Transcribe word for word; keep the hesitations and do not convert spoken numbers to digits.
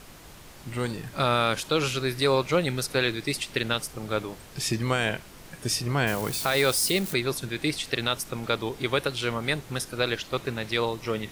Джонни. А, что же ты сделал, Джонни? Мы сказали в две тысячи тринадцатом году. Седьмая. Это седьмая ось. ай о эс семь появился в две тысячи тринадцатом году, и в этот же момент мы сказали, что ты наделал, Джонни.